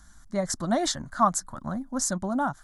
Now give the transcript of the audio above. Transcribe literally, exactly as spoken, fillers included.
The explanation, consequently, was simple enough.